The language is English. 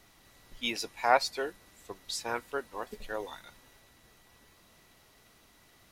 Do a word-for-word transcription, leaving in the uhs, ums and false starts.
He is a pastor from Sanford, North Carolina.